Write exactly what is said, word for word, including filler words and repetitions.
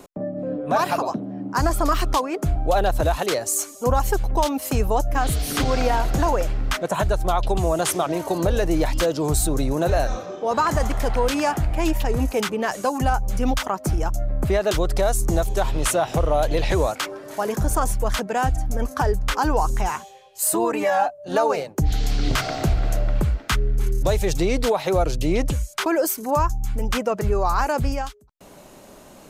مرحبا، أنا سماح الطويل وأنا فلاح الياس، نرافقكم في بودكاست سوريا لوين. نتحدث معكم ونسمع منكم ما الذي يحتاجه السوريون الآن، وبعد الدكتاتورية كيف يمكن بناء دولة ديمقراطية. في هذا البودكاست نفتح مساحة حرة للحوار ولقصص وخبرات من قلب الواقع. سوريا لوين، ضيف جديد وحوار جديد كل أسبوع من دي دبليو عربية.